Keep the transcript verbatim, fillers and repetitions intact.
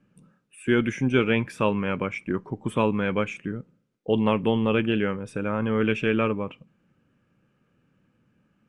Suya düşünce renk salmaya başlıyor, koku salmaya başlıyor. Onlar da onlara geliyor mesela. Hani öyle şeyler var.